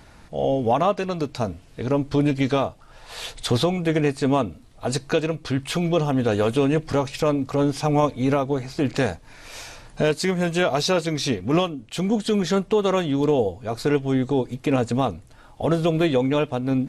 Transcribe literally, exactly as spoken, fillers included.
어, 완화되는 듯한 그런 분위기가 조성되긴 했지만 아직까지는 불충분합니다. 여전히 불확실한 그런 상황이라고 했을 때 에, 지금 현재 아시아 증시, 물론 중국 증시는 또 다른 이유로 약세를 보이고 있긴 하지만 어느 정도의 영향을 받는